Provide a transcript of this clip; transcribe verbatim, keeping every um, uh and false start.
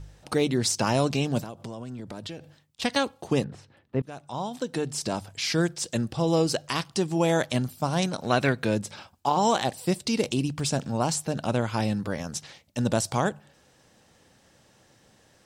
Upgrade your style game without blowing your budget? Check out Quince. They've got all the good stuff, shirts and polos, activewear, and fine leather goods, all at fifty to eighty percent less than other high-end brands. And the best part?